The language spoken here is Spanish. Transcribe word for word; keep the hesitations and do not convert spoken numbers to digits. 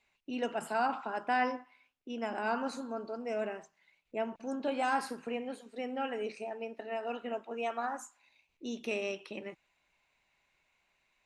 y lo pasaba fatal y nadábamos un montón de horas. Y a un punto ya sufriendo, sufriendo, le dije a mi entrenador que no podía más y que, que